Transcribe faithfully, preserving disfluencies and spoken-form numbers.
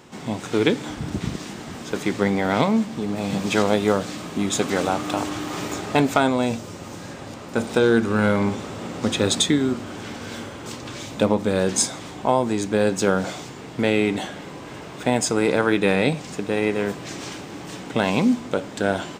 included. So if you bring your own, you may enjoy your use of your laptop. And finally, the third room, which has two double beds. All these beds are made fancily every day. Today they're plain, but uh,